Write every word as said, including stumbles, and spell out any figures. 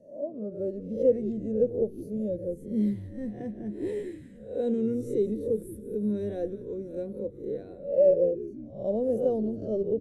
Ama böyle bir kere giydiğinde kopsun yakasın. Ben onun şeyini çok sıktım herhalde, o yüzden koptu ya. Evet. Ama mesela onun kalıbı